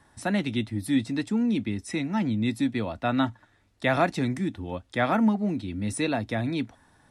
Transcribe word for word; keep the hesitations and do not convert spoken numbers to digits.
산에디기 뒤주 진짜 중립의 최강이 내주배 왔다나 갸갈 정규도 갸갈 먹은기 메셀라 강이